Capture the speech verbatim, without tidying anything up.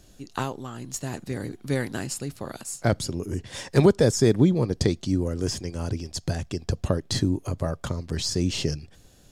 outlines that very, very nicely for us. Absolutely. And with that said, we want to take you, our listening audience, back into part two of our conversation